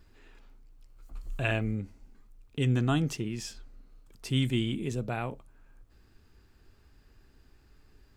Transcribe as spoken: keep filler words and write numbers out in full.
Um, in the nineties, T V is about